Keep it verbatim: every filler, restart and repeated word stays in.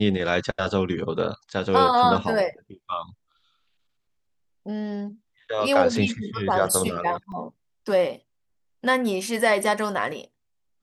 议你来加州旅游的，加州嗯有很多嗯，好玩对，的地方，嗯，比较因为我感兴趣一直都去加想去，州哪里？然后对，那你是在加州哪里？